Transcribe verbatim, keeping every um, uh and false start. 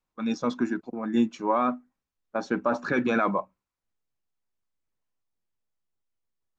connaissances que je trouve en ligne, tu vois, ça se passe très bien là-bas.